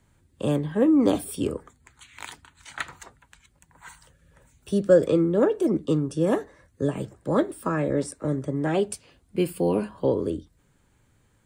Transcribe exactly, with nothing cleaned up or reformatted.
and her nephew. People in northern India light bonfires on the night before Holi.